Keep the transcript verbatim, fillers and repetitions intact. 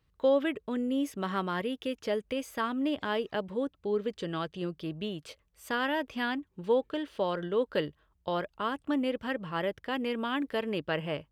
Covid उन्नीस महामारी के चलते सामने आई अभूतपूर्व चुनौतियों के बीच सारा ध्यान वोकल फ़ॉर लोकल और आत्मनिर्भर भारत का निर्माण करने पर है।